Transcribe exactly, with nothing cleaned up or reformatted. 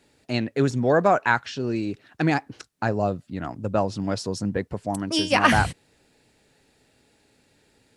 And it was more about actually, I mean, I, I love, you know, the bells and whistles and big performances yeah. and all that.